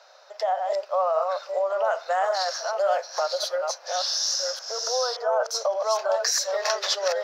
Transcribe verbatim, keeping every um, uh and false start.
that uh well, they're not bad, they're like monsters. Your boy got a Roblox and enjoy.